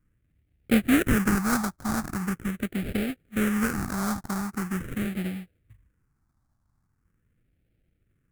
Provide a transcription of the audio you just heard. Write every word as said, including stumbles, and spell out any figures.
To give a double the cost of the competition, mainly in our time to be struggling.